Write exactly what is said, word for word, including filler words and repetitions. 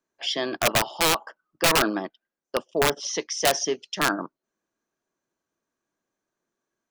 of a Hawke government, the fourth successive term.